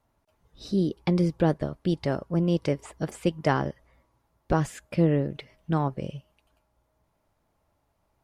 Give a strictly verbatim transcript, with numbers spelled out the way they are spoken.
He and his brother Peter were natives of Sigdal, Buskerud, Norway.